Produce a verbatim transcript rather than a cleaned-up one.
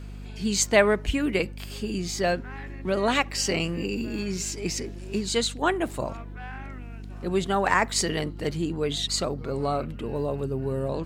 he's therapeutic. He's uh, relaxing. He's, he's he's just wonderful. It was no accident that he was so beloved all over the world.